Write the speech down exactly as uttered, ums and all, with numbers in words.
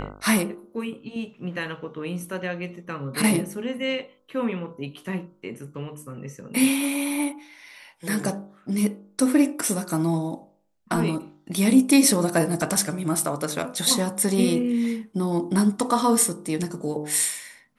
はい、ここいいみたいなことをインスタで上げてたので、はい。それで興味持って行きたいってずっと思ってたんですよね。ええ、なんか、そう。ネットフリックスだかの、あの、はい。リアリティショーだかでなんか確か見ました、私は。女子アあ、ツリへえ。ーのなんとかハウスっていう、なんかこう、